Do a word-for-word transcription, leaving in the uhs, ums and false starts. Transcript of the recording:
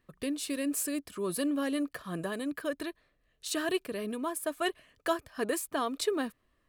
لۄکٹین شرین سۭتۍ روزن والین خاندانن خٲطرٕ شہرٕکۍ رہنما سفر کتھ حدس تام چھ محفوظ؟